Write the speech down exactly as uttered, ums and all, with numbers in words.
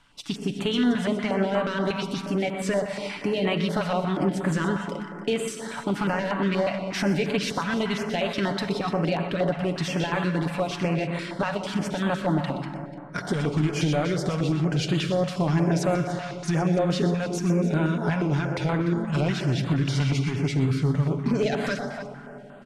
Wichtig die Themen sind der Erneuerbaren, wie wichtig die Netze, die Energieversorgung insgesamt ist. Und von daher hatten wir schon wirklich spannende Gespräche, natürlich auch über die aktuelle politische Lage, über die Vorschläge. War wirklich ein spannender Vormittag. Aktuelle politische Lage ist, glaube ich, ein gutes Stichwort, Frau Hein-Esser. Sie haben, glaube ich, in den letzten äh, eineinhalb Tagen reichlich politische Gespräche schon geführt, oder? Ja,